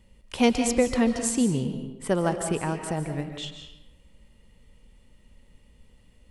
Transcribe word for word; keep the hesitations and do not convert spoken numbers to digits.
Can't he spare time to see me? Said Alexei Alexandrovitch.